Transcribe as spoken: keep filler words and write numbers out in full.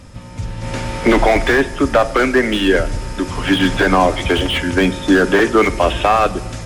No contexto da pandemia do covid dezenove que a gente vivencia desde o ano passado,